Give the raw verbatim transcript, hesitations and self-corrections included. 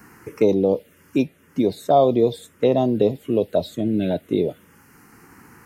que los ictiosaurios eran de flotación negativa.